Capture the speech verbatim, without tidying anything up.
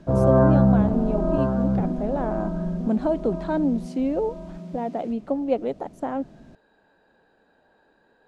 Nhưng mà nhiều khi cũng cảm thấy là mình hơi tủi thân một xíu, là tại vì công việc đấy tại sao